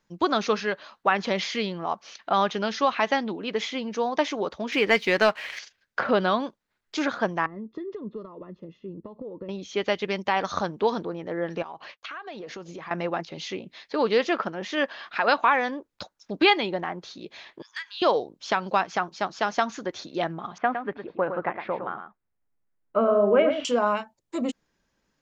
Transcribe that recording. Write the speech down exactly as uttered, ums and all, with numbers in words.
不能说是完全适应了，呃，只能说还在努力的适应中。但是我同时也在觉得，可能就是很难真正做到完全适应。包括我跟一些在这边待了很多很多年的人聊，他们也说自己还没完全适应。所以我觉得这可能是海外华人普遍的一个难题。那你有相关相相相相似的体验吗？相似的体会和感受吗？呃，我也是啊，特别